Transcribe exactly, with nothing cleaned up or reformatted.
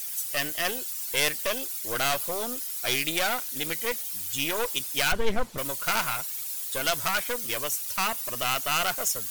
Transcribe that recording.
N L, Airtel, Vodafone, idea limited, जियो इत्यादयः प्रमुखाः चलभाष व्यवस्था प्रदातारः सन्ति।